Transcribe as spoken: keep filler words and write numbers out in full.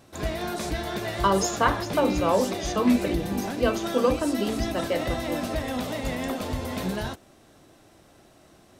Els sacs dels ous són prims i els col·loquen dins d'aquest refugi.